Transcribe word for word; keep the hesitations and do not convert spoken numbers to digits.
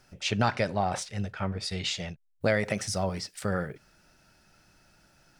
should not get lost in the conversation. Larry, thanks as always for